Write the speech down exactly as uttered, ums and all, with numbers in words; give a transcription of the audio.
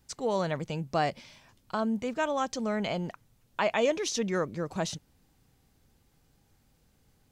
school and everything, but um, they've got a lot to learn. And I, I understood your your question.